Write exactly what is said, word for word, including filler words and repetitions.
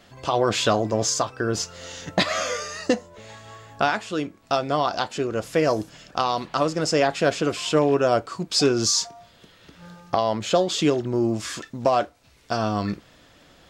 Power Shell, those suckers. uh, actually, uh, no, I actually would have failed. Um, I was gonna say, actually, I should have showed uh, Koops's um, Shell Shield move, but um,